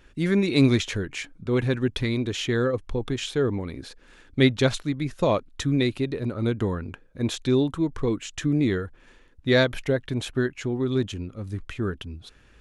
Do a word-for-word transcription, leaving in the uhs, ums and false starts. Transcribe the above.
Even the English Church, though it had retained a share of popish ceremonies, may justly be thought too naked and unadorned, and still to approach too near the abstract and spiritual religion of the Puritans.